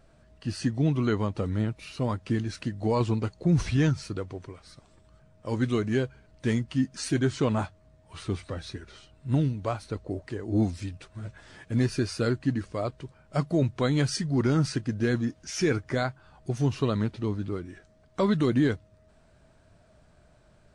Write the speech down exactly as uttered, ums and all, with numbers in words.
que, segundo o levantamento, são aqueles que gozam da confiança da população. A ouvidoria tem que selecionar os seus parceiros. Não basta qualquer ouvido, né? É necessário que, de fato, acompanhe a segurança que deve cercar o funcionamento da ouvidoria. A ouvidoria